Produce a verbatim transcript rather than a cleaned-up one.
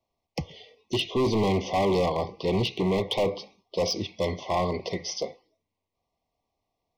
Ich grüße meinen Fahrlehrer, der nicht gemerkt hat, dass ich beim Fahren texte.